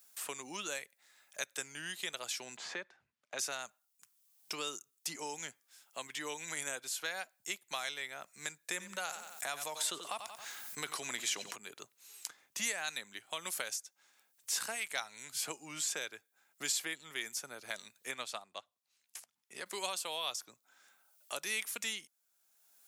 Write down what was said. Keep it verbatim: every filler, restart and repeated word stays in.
fundet ud af, at den nye generation Z, altså, du ved, de unge, og med de unge mener jeg desværre ikke mig længere, men dem, der er vokset op med kommunikation på nettet, de er nemlig, hold nu fast, tre gange så udsatte ved svindel ved internethandel end os andre. Jeg blev også overrasket. Og det er ikke fordi,